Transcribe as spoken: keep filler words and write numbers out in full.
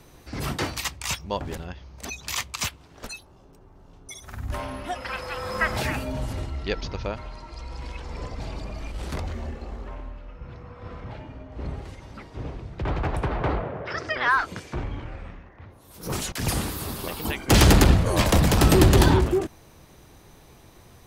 Might be an A. Yep, to the fair. Listen up. I can take